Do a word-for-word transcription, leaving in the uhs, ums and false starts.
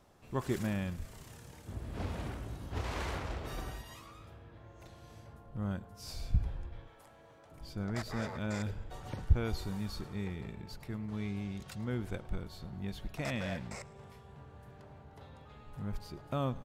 Rocket Man. Right. So is that a person? Yes it is. Can we move that person? Yes we can. We have to, oh,